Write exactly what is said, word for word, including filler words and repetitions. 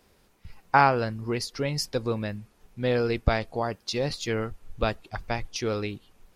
Alan restrains the woman, merely by a quiet gesture, but effectually.